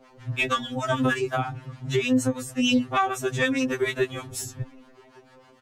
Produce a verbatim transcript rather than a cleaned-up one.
Ito ang unang balita. James Agustin para sa Gem Integrated News.